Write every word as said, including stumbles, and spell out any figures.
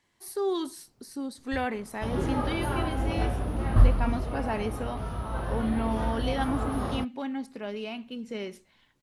sus, sus flores, ¿sabes? Siento yo que a veces dejamos pasar eso o no le damos un tiempo en nuestro día en que dices,